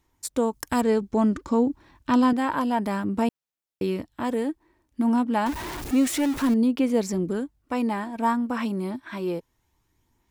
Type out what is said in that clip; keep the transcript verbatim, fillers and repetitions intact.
Stock आरो बन्डखौ आलादा आलादा बायनो हायो आरो नङाब्ला मिउचुयेल फान्डनि गेजेरजोंबो बायना रां बाहायनो हायो।